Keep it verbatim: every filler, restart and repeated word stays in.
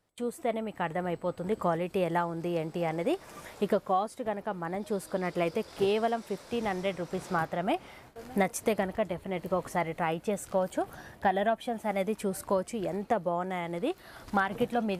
చూస్తేనే మీకు అర్థమైపోతుంది క్వాలిటీ ఎలా ఉంది ఏంటి అనేది. ఇక కాస్ట్ కనుక మనం చూసుకున్నట్లయితే కేవలం ఫిఫ్టీన్ హండ్రెడ్ రూపీస్ మాత్రమే. నచ్చితే కనుక డెఫినెట్గా ఒకసారి ట్రై చేసుకోవచ్చు. కలర్ ఆప్షన్స్ అనేది చూసుకోవచ్చు ఎంత బాగున్నాయి అనేది. మార్కెట్లో మీ